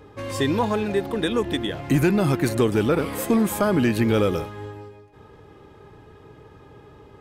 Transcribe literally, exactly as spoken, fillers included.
Cinema ಹಾಲ್ನಿಂದ ಎತ್ಕೊಂಡು ಎಲ್ಲಿ ಹೋಗ್ತಿದ್ಯಾ? ಇದನ್ನ ಹಾಕಿಸಿದವ್ರದೆಲ್ಲರ ಫುಲ್ ಫ್ಯಾಮಿಲಿ ಜಿಂಗಲಲ್ಲ.